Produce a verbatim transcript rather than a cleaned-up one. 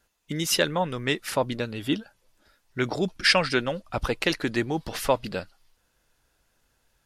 Initialement nommé Forbidden Evil, le groupe change de nom après quelques démos pour Forbidden.